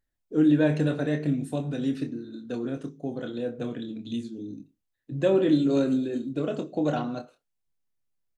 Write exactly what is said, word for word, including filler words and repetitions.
قول لي بقى كده فريقك المفضل ايه في الدوريات الكبرى اللي هي الدوري الانجليزي وال... الدوري ال... ال- الدوريات الكبرى عامة.